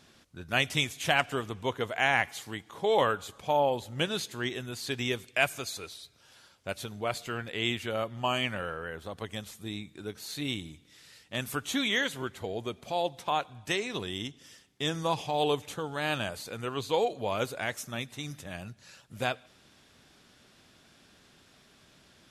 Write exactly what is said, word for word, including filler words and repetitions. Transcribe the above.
The nineteenth chapter of the book of Acts records Paul's ministry in the city of Ephesus. That's in Western Asia Minor. It's up against the, the sea. And for two years, we're told that Paul taught daily in the hall of Tyrannus. And the result was, Acts nineteen ten, that